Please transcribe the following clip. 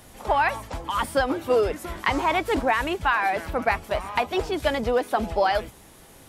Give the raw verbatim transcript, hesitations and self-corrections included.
Of course, awesome food. I'm headed to Grammy Farr's for breakfast. I think she's gonna do us some boiled